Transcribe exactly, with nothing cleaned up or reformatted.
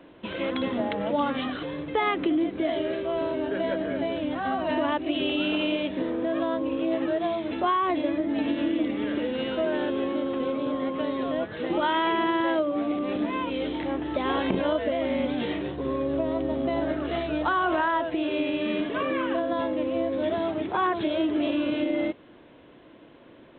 Back in the day, so happy, no longer here, but why does he forever wow, down your bed, R I P, no longer here, but watching me.